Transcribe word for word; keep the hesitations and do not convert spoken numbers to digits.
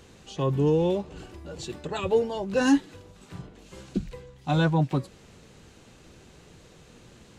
przodu, znaczy prawą nogę, a lewą pod